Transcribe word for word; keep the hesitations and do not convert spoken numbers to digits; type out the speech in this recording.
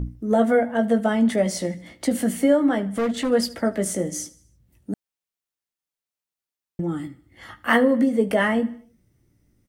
lover of the vine dresser, to fulfill my virtuous purposes. One, I will be the guide